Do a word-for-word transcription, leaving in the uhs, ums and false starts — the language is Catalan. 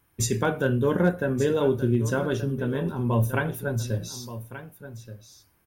El Principat d'Andorra també la utilitzava juntament amb el franc francès.